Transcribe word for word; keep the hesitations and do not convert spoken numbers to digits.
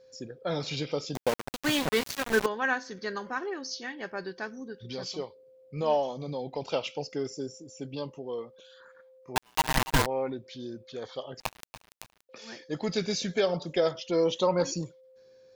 facile. Ah, un sujet facile. Oui, bien sûr, mais bon, voilà, c'est bien d'en parler aussi, hein. Il n'y a pas de tabou de toute Bien façon. sûr. Mm. Non, non, non, au contraire, je pense que c'est c'est- c'est bien pour, euh, pour la parole et puis, et puis à faire. Ouais. Écoute, c'était super en tout cas. Je te, je te Oui. remercie.